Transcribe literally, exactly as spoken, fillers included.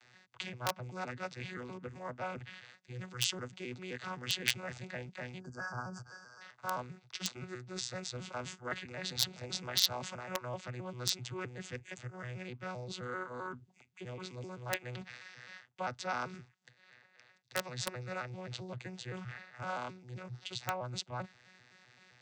came up. I'm glad I got to hear a little bit more about it. The universe sort of gave me a conversation I think I, I needed to have. Um, just the, the sense of, of recognizing some things in myself, and I don't know if anyone listened to it and if it if it rang any bells or, or you know, was a little enlightening. But um, definitely something that I'm going to look into. Um, you know, just how on the spot.